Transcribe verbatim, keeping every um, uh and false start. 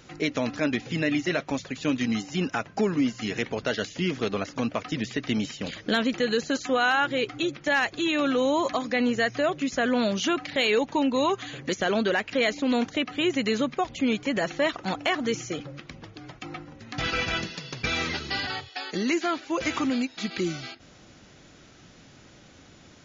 est en train de finaliser la construction d'une usine à Kolwezi. Reportage à suivre dans la seconde partie de cette émission. L'invité de ce soir est Ita Iolo, organisateur du salon Je crée au Congo, le salon de la création d'entreprises et des opportunités d'affaires en R D C. Les infos économiques du pays.